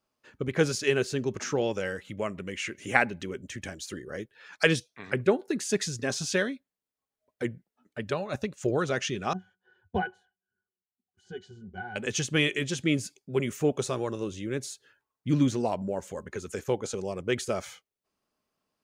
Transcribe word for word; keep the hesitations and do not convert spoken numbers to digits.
But because it's in a single patrol there, he wanted to make sure he had to do it in two times three, right? I just, mm-hmm. I don't think six is necessary. I, I don't, I think four is actually enough. But six isn't bad. It just mean, it just means when you focus on one of those units, you lose a lot more for it, because if they focus on a lot of big stuff,